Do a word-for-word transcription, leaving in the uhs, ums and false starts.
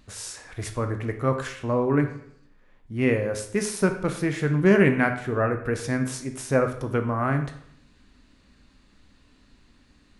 responded Lecoq slowly. Yes, this supposition very naturally presents itself to the mind.